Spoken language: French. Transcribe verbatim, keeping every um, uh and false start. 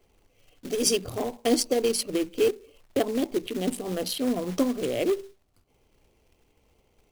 Des écrans installés sur les quais permettent une information en temps réel